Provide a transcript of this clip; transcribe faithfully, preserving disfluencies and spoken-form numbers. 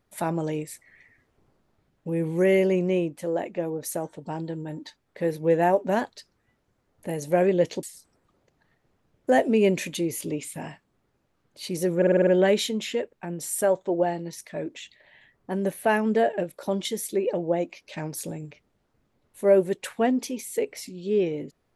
families. We really need to let go of self-abandonment, because without that, there's very little. Let me introduce Lisa. She's a relationship and self-awareness coach and the founder of Consciously Awake Counseling. For over twenty-six years,